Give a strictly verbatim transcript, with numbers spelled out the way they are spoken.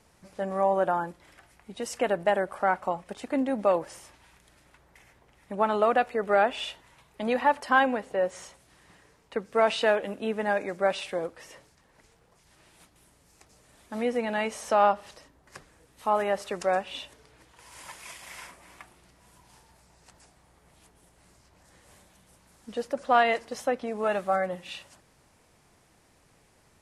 then roll it on. You just get a better crackle, but you can do both. You want to load up your brush, and you have time with this to brush out and even out your brush strokes. I'm using a nice soft polyester brush. Just apply it just like you would a varnish.